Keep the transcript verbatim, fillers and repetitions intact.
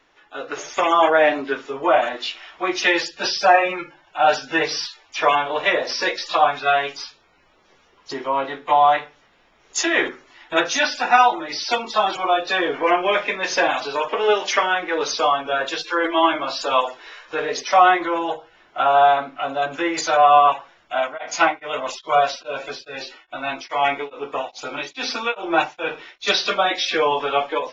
at the far end of the wedge, which is the same as this triangle here, six times eight divided by two. Now, just to help me, sometimes what I do when I'm working this out is I'll put a little triangular sign there just to remind myself that it's triangle, um, and then these are uh, rectangular or square surfaces, and then triangle at the bottom. And it's just a little method just to make sure that I've got